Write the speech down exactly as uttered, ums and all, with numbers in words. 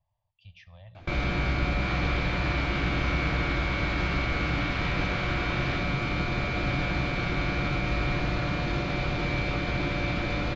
che cioè la